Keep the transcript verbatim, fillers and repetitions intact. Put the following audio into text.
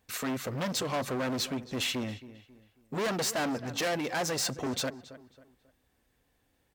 Free from Mental Health Awareness Week this year. We understand that the journey as a supporter